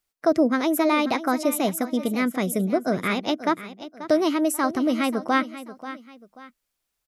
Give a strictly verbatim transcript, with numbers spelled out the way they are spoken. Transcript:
Cầu thủ Hoàng Anh Gia Lai đã có chia sẻ sau khi Việt Nam phải dừng bước ở a ép ép Cup tối ngày hai mươi sáu tháng mười hai vừa qua.